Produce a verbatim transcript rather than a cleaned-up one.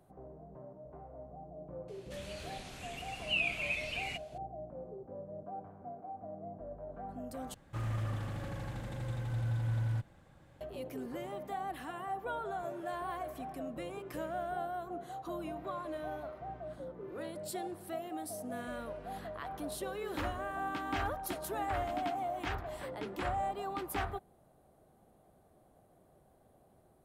Don't you can live that high roller life. You can become who you wanna. Rich and famous now, I can show you how to trade and get you on top of